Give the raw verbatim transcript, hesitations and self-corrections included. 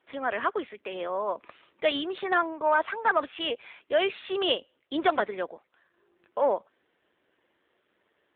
생활을 하고 있을 때예요. 그러니까 임신한 거와 상관없이 열심히 인정받으려고 어